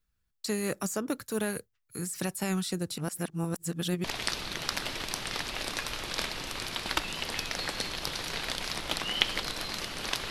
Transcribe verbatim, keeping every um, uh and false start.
Czy osoby, które zwracają się do ciebie z darmowe żeby